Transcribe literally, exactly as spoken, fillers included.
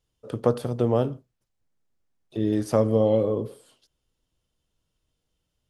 peut pas te faire de mal et ça va.